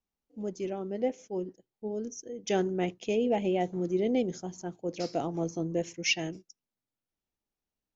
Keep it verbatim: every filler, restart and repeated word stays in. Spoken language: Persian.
مدیر عامل فولز جان مکی و هیئت مدیره نمیخواستند خود را به آمازون بفروشند.